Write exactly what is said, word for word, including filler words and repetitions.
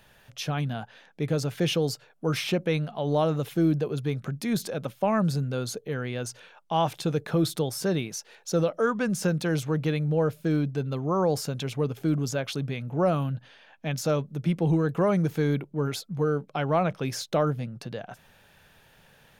China, because officials were shipping a lot of the food that was being produced at the farms in those areas off to the coastal cities. So the urban centers were getting more food than the rural centers where the food was actually being grown. And so the people who were growing the food were, were ironically starving to death.